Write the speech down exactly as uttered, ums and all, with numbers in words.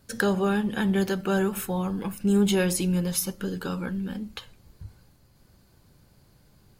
It is governed under the Borough form of New Jersey municipal government.